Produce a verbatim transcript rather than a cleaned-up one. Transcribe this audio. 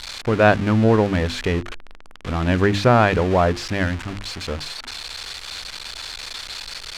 For that no mortal may escape, but on every side a wide snare encompasses us.